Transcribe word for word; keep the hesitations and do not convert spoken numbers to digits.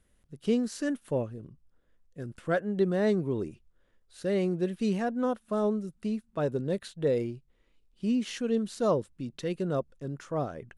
The king sent for him, and threatened him angrily, saying that if he had not found the thief by the next day, he should himself be taken up and tried.